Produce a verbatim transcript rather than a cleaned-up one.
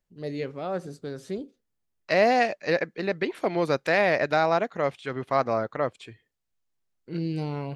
medieval, essas coisas assim? É, é- ele é bem famoso até, é da Lara Croft. Já ouviu falar da Lara Croft? Não.